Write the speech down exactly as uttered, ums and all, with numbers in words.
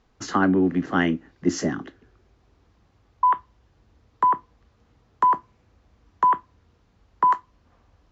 time we will be playing this sound.